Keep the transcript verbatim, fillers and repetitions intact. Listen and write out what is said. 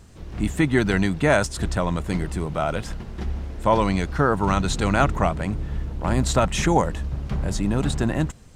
He figured their new guests could tell him a thing or two about it. Following a curve around a stone outcropping, Ryan stopped short as he noticed an entrance.